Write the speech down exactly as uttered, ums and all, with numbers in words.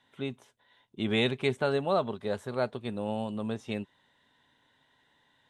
Netflix y ver qué está de moda, porque hace rato que no, no me siento.